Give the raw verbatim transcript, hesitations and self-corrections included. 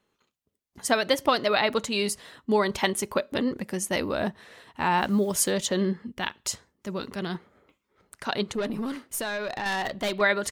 So at this point, they were able to use more intense equipment because they were uh, more certain that they weren't going to cut into anyone. So uh, they were able to